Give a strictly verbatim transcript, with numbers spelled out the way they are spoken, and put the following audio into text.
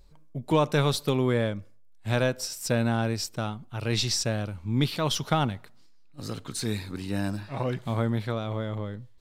U kulatého stolu je herec, scénárista a režisér Michal Suchánek. Nazdar kluci, dobrý den. Ahoj. Ahoj Michale, ahoj, ahoj.